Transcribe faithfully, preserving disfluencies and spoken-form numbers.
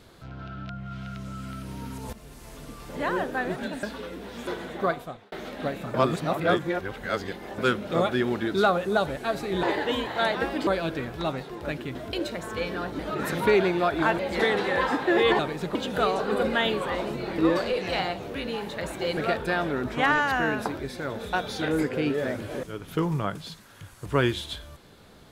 Yeah, very interesting. Great fun. Great fun. Well, listen, okay, yeah, how's it get? The, the, right. the audience. Love it, love it, absolutely love it. The, right, the Great idea, love it, thank you. Interesting, I think. It's a feeling like you. It's really good. Really love it. It's a what you got was amazing. Yeah, it, yeah really interesting. To get down there and try yeah. and experience it yourself. Absolutely the key yeah. thing. Uh, the film nights have raised